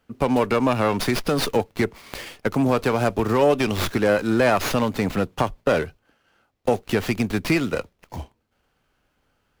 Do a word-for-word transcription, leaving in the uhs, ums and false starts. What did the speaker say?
ett par mardrömmar här om sistens, och jag kommer ihåg att jag var här på radion och så skulle jag läsa någonting från ett papper och jag fick inte till det.